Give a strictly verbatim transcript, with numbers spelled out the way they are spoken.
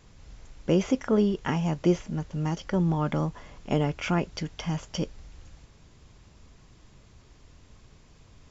Basically, I have this mathematical model and I tried to test it.